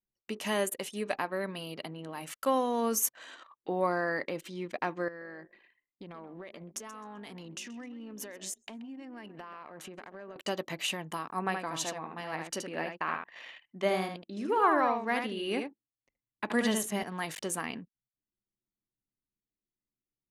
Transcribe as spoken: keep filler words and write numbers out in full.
Because if you've ever made any life goals, or if you've ever, you know, written down any dreams or just anything like that, or if you've ever looked at a picture and thought, oh my gosh, I want my life to be like that, then you are already a participant in life design.